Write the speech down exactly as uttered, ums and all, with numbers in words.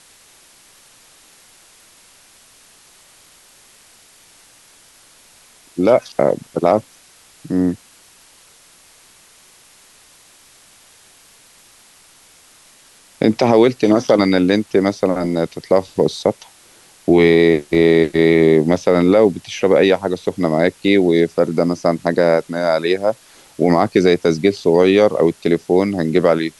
لا، بالعكس. مم. انت حاولت مثلا اللي انت مثلا تطلع فوق السطح، ومثلا لو بتشرب اي حاجه سخنه معاكي وفارده مثلا حاجه هتنقي عليها، ومعاكي زي تسجيل صغير او التليفون هنجيب عليه